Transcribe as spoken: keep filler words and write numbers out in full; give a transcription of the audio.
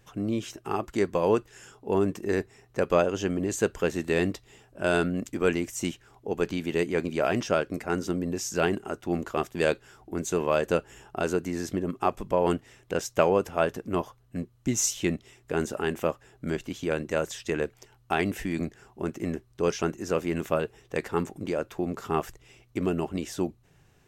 nicht abgebaut und äh, der bayerische Ministerpräsident ähm, überlegt sich, ob er die wieder irgendwie einschalten kann, zumindest sein Atomkraftwerk und so weiter. Also dieses mit dem Abbauen, das dauert halt noch ein bisschen, ganz einfach, möchte ich hier an der Stelle einfügen. Und in Deutschland ist auf jeden Fall der Kampf um die Atomkraft immer noch nicht so